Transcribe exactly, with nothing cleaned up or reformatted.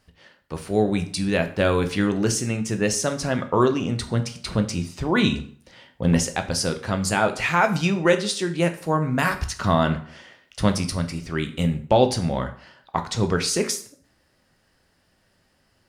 Before we do that, though, if you're listening to this sometime early in twenty twenty-three, when this episode comes out, have you registered yet for MappedCon twenty twenty-three in Baltimore, October sixth